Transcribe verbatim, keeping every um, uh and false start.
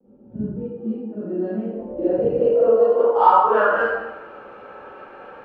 Click कर देना है। जैसे क्लिक करोगे तो आपको यहाँ पर